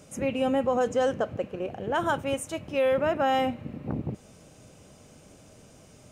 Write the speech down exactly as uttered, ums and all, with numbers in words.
इस वीडियो में बहुत जल्द। तब तक के लिए अल्लाह हाफिज़, टेक केयर, बाय बाय।